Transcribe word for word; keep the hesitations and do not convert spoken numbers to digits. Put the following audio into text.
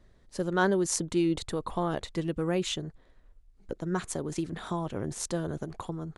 so the manner was subdued to a quiet deliberation, but the matter was even harder and sterner than common.